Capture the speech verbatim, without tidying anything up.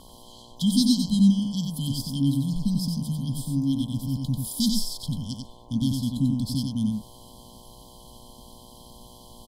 Do you think it would be more obvious that I was reconciled and forwarded if I confessed to it and basically called the segment